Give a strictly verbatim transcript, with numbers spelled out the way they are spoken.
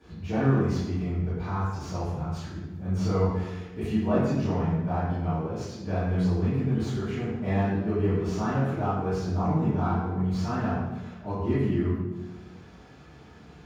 generally speaking, the path to self-mastery. And so if you'd like to join that email list, then there's a link in the description and you'll be able to sign up for that list. And not only that, but when you sign up, I'll give you